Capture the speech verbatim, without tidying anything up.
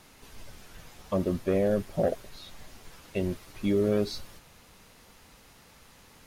On the bare poles, in purest